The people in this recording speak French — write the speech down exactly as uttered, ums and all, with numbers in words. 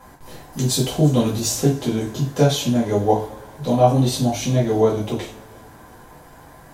Il se trouve dans le district de Kita-Shinagawa, dans l'arrondissement Shinagawa de Tokyo.